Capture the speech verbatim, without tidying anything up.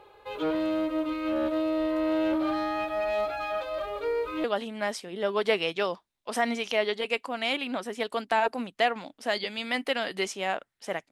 Llegó al gimnasio y luego llegué yo. O sea, ni siquiera yo llegué con él y no sé si él contaba con mi termo. O sea, yo en mi mente no decía, ¿será